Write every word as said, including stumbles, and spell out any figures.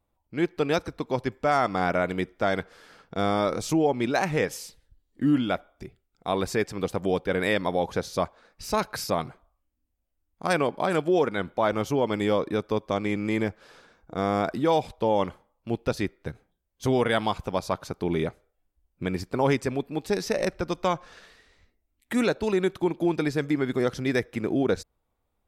Nyt on jatkettu kohti päämäärää, nimittäin äh, Suomi lähes yllätti alle seitsemäntoistavuotiaiden E M-avauksessa Saksan. Aino, Aino Vuorinen painoi Suomen jo, jo tota, niin, niin, äh, johtoon, mutta sitten suuri ja mahtava Saksa tuli ja meni sitten ohitse, mutta mut se, se, että tota, kyllä tuli nyt, kun kuuntelin sen viime viikon jakson itsekin uudestaan,